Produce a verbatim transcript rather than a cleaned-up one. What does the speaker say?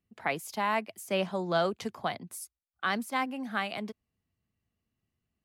price tag, say hello to Quince. I'm snagging high-end